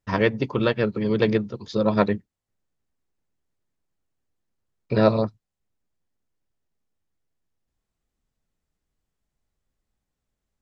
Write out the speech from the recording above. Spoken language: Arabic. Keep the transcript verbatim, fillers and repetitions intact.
الحاجات دي كلها كانت جميلة جدا بصراحة دي. اه.